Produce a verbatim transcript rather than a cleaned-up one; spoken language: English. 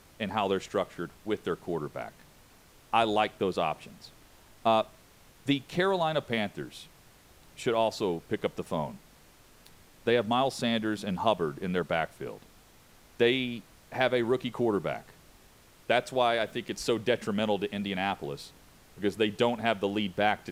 and how they're structured with their quarterback. I like those options. Uh, the Carolina Panthers should also pick up the phone. They have Miles Sanders and Hubbard in their backfield. They have a rookie quarterback. That's why I think it's so detrimental to Indianapolis, because they don't have the lead back to